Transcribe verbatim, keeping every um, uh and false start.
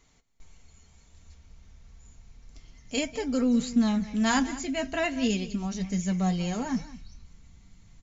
Это грустно, надо тебя проверить, может ты заболела?